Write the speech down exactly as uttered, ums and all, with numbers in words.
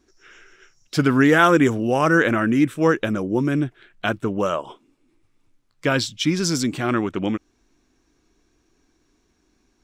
to the reality of water and our need for it, and the woman at the well. Guys, Jesus' encounter with the woman